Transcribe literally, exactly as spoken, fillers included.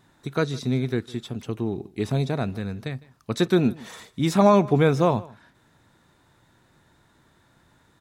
어디까지 진행이 될지 참 저도 예상이 잘 안 되는데 어쨌든 이 상황을 보면서